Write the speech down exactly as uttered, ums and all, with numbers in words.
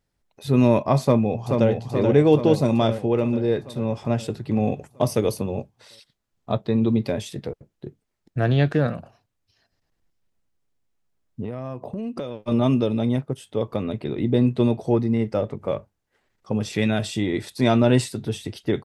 その朝も働いてて、俺がお父さんが前フォーラムでその話した時も、朝がそのアテンドみたいなのしてたって。何役なの？いやー、今回は何だろう、何やるかちょっとわかんないけど、イベントのコーディネーターとかかもしれないし、普通にアナリストとして来てる